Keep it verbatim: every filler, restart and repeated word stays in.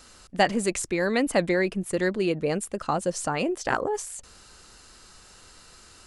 That his experiments have very considerably advanced the cause of science, doubtless?